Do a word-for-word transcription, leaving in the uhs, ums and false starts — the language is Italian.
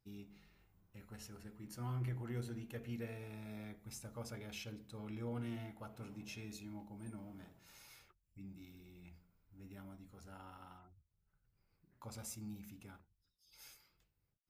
e queste cose qui. Sono anche curioso di capire questa cosa che ha scelto Leone quattordicesimo come nome, quindi vediamo di cosa, cosa significa.